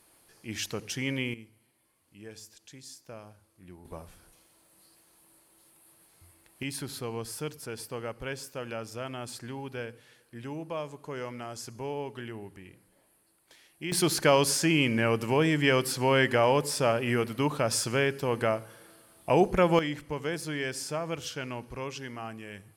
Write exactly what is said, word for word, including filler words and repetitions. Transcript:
i što čini jest čista ljubav. Isusovo srce stoga predstavlja za nas ljude ljubav kojom nas Bog ljubi. Isus kao sin neodvojiv je od svojega Oca i od Duha Svetoga, a upravo ih povezuje savršeno prožimanje